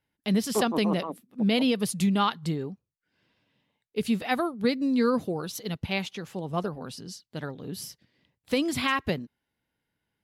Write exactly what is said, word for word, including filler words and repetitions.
and this is something that many of us do not do. If you've ever ridden your horse in a pasture full of other horses that are loose, things happen.